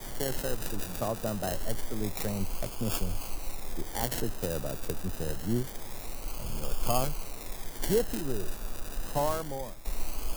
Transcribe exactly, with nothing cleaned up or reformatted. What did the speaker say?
care services is all done by expertly trained technicians who actually care about taking care of you and your car. Jiffy Lube, car more.